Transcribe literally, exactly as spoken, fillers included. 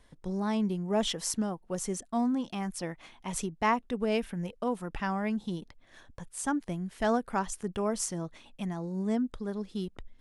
The blinding rush of smoke was his only answer as he backed away from the overpowering heat. But something fell across the door sill in a limp little heap.